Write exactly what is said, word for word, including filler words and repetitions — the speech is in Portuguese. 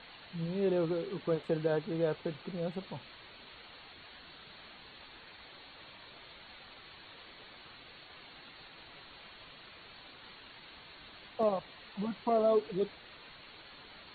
Ele, eu, eu conheci ele desde a época de criança, pô. Ó, vou te falar, vou